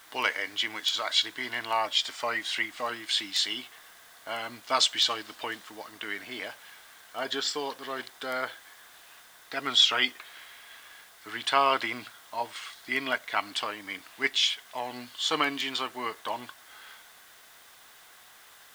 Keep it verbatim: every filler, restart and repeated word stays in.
bullet engine, which has actually been enlarged to five thirty-five c c. Um, that's beside the point for what I'm doing here. I just thought that I'd uh, demonstrate the retarding of the inlet cam timing, which on some engines I've worked on